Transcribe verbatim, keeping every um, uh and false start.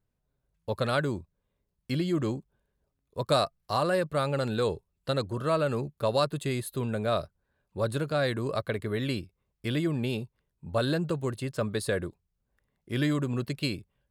ఒకనాడు ఇలియుడు ఒక ఆలయ ప్రాంగణంలో తన గుర్రాలను కవాతు చేయిస్తూండగా వజ్రకాయుడు అక్కడికి వెళ్లి ఇలియుణ్ణి బల్లెంతో పొడిచి చంపేశాడు. ఇలియుడు మృతికి